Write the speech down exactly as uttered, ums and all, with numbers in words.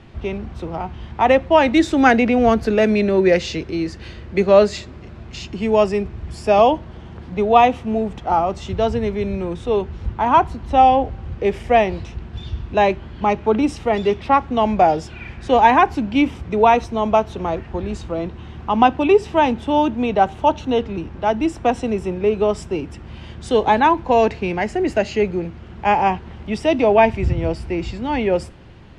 to her. At a point, this woman didn't want to let me know where she is because she, she, he was in cell. The wife moved out. She doesn't even know. So I had to tell a friend, like my police friend, they track numbers. So I had to give the wife's number to my police friend. And my police friend told me that fortunately that this person is in Lagos State. So I now called him. I said, Mister Shegun, uh-uh, you said your wife is in your state. She's not in your state.